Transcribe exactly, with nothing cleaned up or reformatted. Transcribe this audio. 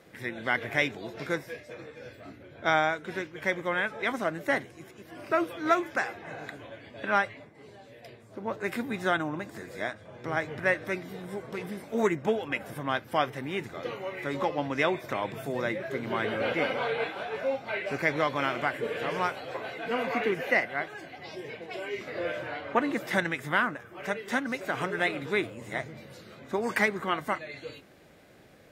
bag of cables because uh, cause the, the cable's gone out the other side instead. It's, it's loads, loads better. And like, so what? They could redesign all the mixers, yeah. But like, but, they, but if you've already bought a mixer from like five or ten years ago, so you got one with the old style before they bring you my new idea. So the cables are gone out the back of it. So I'm like, you know what we could do instead, right? Why don't you just turn the mixer around? Turn, turn the mixer one hundred eighty degrees, yeah. So all the cables come out the front.